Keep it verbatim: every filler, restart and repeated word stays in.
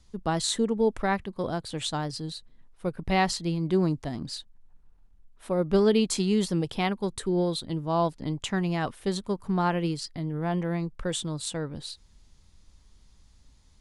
by suitable practical exercises for capacity in doing things, for ability to use the mechanical tools involved in turning out physical commodities and rendering personal service.